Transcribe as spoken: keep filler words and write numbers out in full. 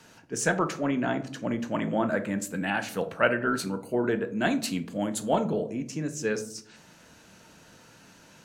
December twenty-ninth, twenty twenty-one against the Nashville Predators and recorded nineteen points, one goal, eighteen assists,